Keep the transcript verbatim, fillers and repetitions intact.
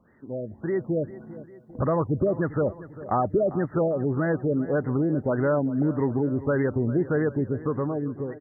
встрече, потому что пятница, а пятница, вы знаете, это время, когда мы друг другу советуем. Вы советуете что-то новенькое.